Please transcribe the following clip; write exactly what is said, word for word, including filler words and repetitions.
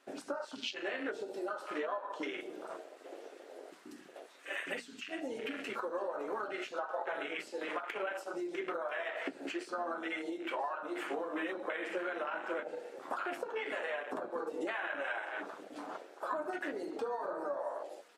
sta succedendo sotto i nostri occhi. Ne succede di tutti i colori. Uno dice l'Apocalisse, l'immacolanza del libro è, ci sono lì i torni, i fulmini, questo e quell'altro, ma questa qui è la realtà quotidiana. Ma guardatevi intorno,